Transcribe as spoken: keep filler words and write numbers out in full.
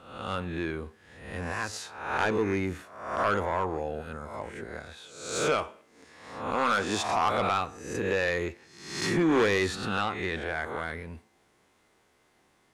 undo. And that's, I believe, part of our role in our culture, guys. So, I want to just talk about today two ways to not be a jackwagon.